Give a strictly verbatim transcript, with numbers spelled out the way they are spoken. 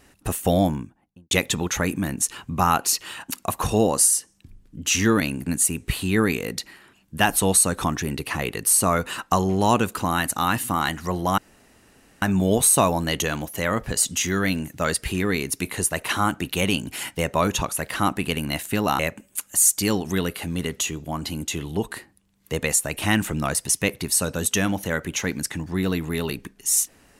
perform injectable treatments. But of course, during the pregnancy period, that's also contraindicated. So a lot of clients, I find, rely more so on their dermal therapist during those periods because they can't be getting their Botox, they can't be getting their filler. They're still really committed to wanting to look their best they can from those perspectives. So those dermal therapy treatments can really, really